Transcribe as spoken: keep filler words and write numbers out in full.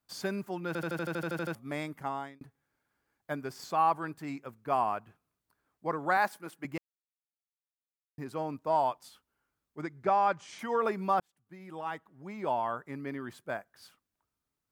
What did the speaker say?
sinfulness of mankind and the sovereignty of God, what Erasmus began in his own thoughts were that God surely must be like we are in many respects.